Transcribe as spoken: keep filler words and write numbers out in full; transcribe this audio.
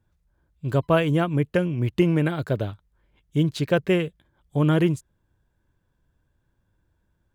ᱜᱟᱯᱟ ᱤᱧᱟᱜ ᱢᱤᱫᱴᱟᱝ ᱢᱤᱴᱤᱝ ᱢᱮᱱᱟᱜ ᱟᱠᱟᱫᱟ, ᱤᱧ ᱪᱤᱠᱟᱹᱛᱮ ᱚᱱᱟᱨᱮᱧ